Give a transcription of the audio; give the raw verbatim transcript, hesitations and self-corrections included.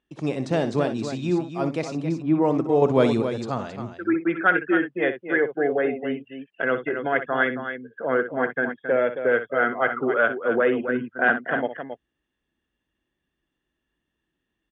taking it in turns, weren't you? So you, I'm guessing you, you were on the board, were you, at the time? So we, we kind of did, you know, three or four waves each, and obviously it was my time, or it was my turn to surf, so um, I caught a, a wave and um, come off.